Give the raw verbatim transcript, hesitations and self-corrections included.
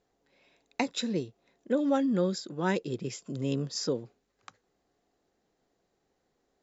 Actually no one knows why it is named so